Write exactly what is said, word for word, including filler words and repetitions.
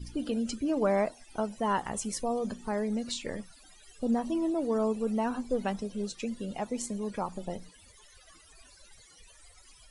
beginning to be aware of that as he swallowed the fiery mixture, but nothing in the world would now have prevented his drinking every single drop of it.